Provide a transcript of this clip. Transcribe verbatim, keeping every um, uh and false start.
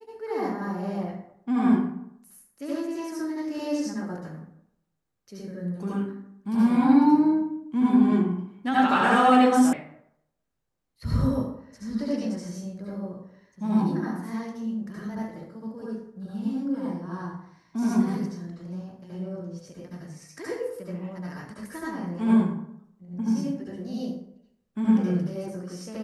くらい前、うん、全然そんな経営しなかったの。自分の。うんうんうん。なんか現れますね。そう。その時の写真と、その今最近頑張ってるここにねんぐらいはしっかりちゃんとねやるようにしてて、なんかしっかりってもなんかたくさんあるね。シンプルにだけど継続して